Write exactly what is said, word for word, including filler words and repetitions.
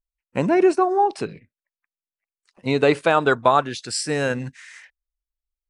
And they just don't want to. You know, they found their bondage to sin